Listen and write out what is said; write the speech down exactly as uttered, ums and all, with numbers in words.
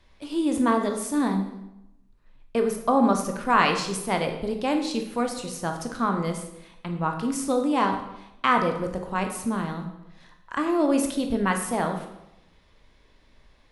He is my little son." It was almost a cry as she said it, but again she forced herself to calmness, and walking slowly out, added with a quiet smile, "I always keep him myself."